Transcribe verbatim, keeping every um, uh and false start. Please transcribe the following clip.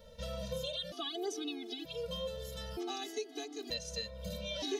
You didn't find this when you were digging? Uh, I think Becca missed it.